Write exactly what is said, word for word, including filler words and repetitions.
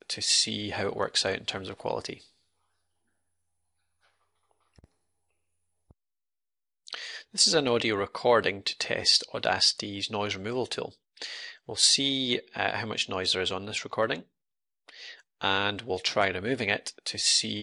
to see how it works out in terms of quality. This is an audio recording to test Audacity's noise removal tool. We'll see uh, how much noise there is on this recording, and we'll try removing it to see